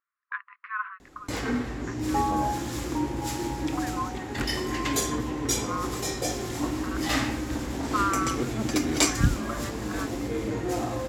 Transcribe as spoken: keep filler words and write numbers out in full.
أتذكرها تكون